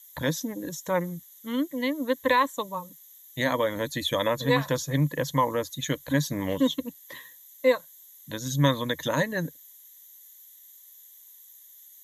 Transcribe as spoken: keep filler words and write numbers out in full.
Pressen ist dann Mhm, ne, wird Braso warm. Ja, aber hört sich so an, als wenn ich Ja. das Hemd erst mal oder das T-Shirt pressen muss. Ja. Das ist immer so 'ne kleine